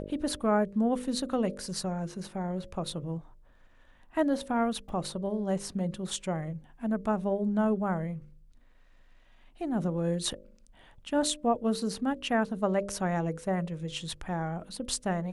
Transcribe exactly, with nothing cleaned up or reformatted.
He prescribed more physical exercise as far as possible, and as far as possible less mental strain, and above all no worrying. In other words, just what was as much out of Alexei Alexandrovich's power as abstaining